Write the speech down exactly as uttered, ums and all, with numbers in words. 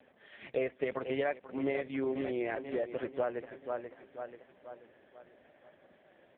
este, porque ella era medium y hacía estos rituales, rituales, rituales, rituales.